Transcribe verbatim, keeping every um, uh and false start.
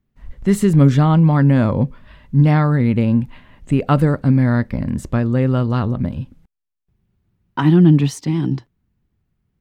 This is Mojan Marno narrating The Other Americans by Leila Lalami. I don't understand.